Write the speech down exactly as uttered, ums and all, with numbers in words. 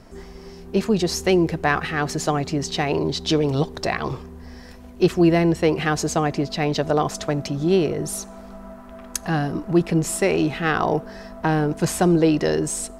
If we just think about how society has changed during lockdown, if we then think how society has changed over the last twenty years, um, we can see how, um, for some leaders,